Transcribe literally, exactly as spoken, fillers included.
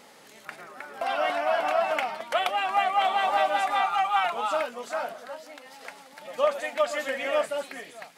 dos cinco siete, Diego Saspi.